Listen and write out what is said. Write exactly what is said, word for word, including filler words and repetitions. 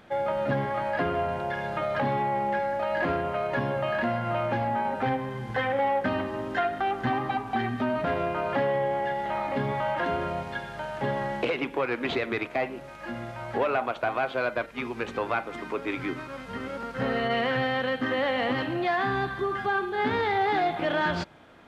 Ε, λοιπόν, εμείς οι Αμερικάνοι όλα μας τα βάσανα τα πνίγουμε στο βάθος του ποτηριού. Φέρτε μια κούπα με κρασί.